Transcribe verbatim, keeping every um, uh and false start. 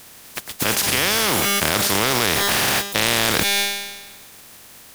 Let's go. Absolutely. And